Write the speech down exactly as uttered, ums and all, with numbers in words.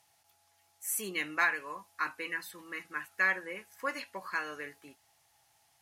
Sin embargo, apenas un mes más tarde fue despojado del título.